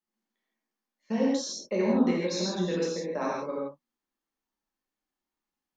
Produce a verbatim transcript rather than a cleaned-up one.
Phelps è uno dei personaggi dello spettacolo.